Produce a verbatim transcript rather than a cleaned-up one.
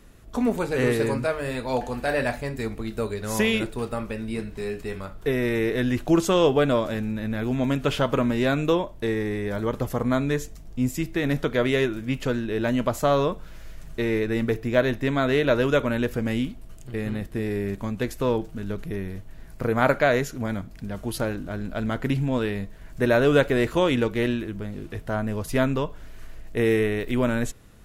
¿Cómo fue ese cruce? Eh, Contame, o contale a la gente un poquito que no, sí, que no estuvo tan pendiente del tema. Eh, el discurso, bueno, en, en algún momento ya promediando, eh, Alberto Fernández insiste en esto que había dicho el, el año pasado, eh, de investigar el tema de la deuda con el F M I. Uh-huh. En este contexto, lo que remarca es, bueno, le acusa al, al, al macrismo de, de la deuda que dejó y lo que él está negociando. Eh, y bueno, en ese